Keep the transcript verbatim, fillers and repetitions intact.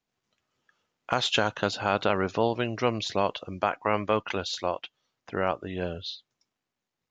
Assjack has had a revolving drum slot and background vocalist slot throughout the years.